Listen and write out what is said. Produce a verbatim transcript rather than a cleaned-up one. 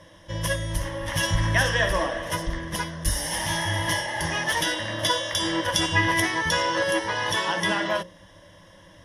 Quero ver agora. As águas